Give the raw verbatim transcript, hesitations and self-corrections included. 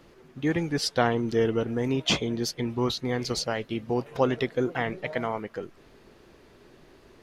During this time there were many changes in Bosnian society, both political and economical.